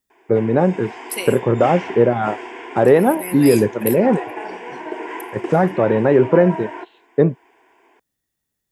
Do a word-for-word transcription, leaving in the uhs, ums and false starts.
predominantes. ¿Te Sí, recordás? Era Arena Arena y y el el Frente. F M L N. Ujú. Exacto, Arena y el Frente. En